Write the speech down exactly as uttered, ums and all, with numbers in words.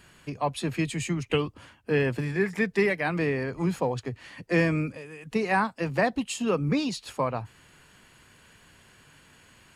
op til fireogtyve syv's død, øh, fordi det er lidt det, jeg gerne vil udforske. Øh, det er, hvad betyder mest for dig?